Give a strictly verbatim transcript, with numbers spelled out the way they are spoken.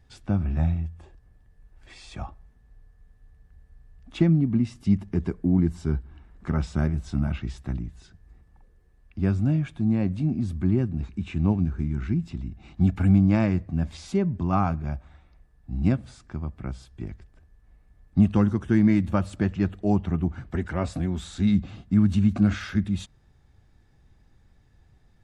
вставляет все. Чем не блестит эта улица, красавица нашей столицы? Я знаю, что ни один из бледных и чиновных ее жителей не променяет на все блага Невского проспекта. Не только кто имеет двадцать пять лет от роду, прекрасные усы и удивительно сшитый